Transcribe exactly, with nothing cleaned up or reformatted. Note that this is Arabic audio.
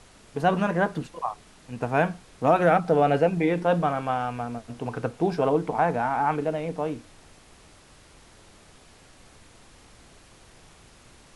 بسبب ان انا كتبت بسرعه. انت فاهم؟ لا يا جدعان، طب انا ذنبي ايه؟ طيب ما انا ما, ما, ما انتوا ما كتبتوش ولا قلتوا حاجه، أع- اعمل انا ايه طيب؟